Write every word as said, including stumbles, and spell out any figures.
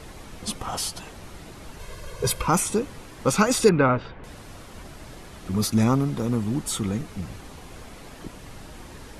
Es passte. Es passte? Was heißt denn das? Du musst lernen, deine Wut zu lenken.